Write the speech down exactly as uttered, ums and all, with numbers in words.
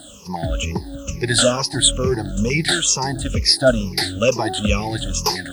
cosmology. The disaster spurred a major scientific study led by geologist Andrew